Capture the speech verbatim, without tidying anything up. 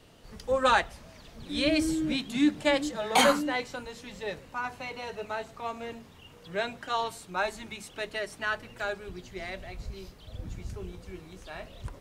Alright, yes, we do catch a lot of snakes on this reserve. Pyfada, the most common, Rinkels, Mozambique spitter, snouted cobra, which we have actually, which we still need to release, eh?